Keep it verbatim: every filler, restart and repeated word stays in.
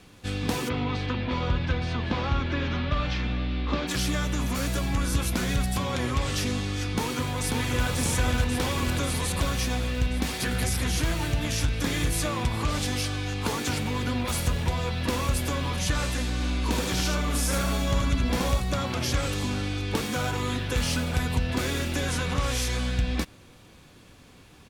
Будемо з тобою танцювати до ночі. Хочеш, я дивитимусь завжди в твої очі. Будемо сміятися, немов хтось заскоче. Тільки скажи мені, що ти цього хочеш. Хочеш, будемо з тобою просто мовчати. Хочеш, щоб все було немов на початку. Подарую те, що не купити за гроші.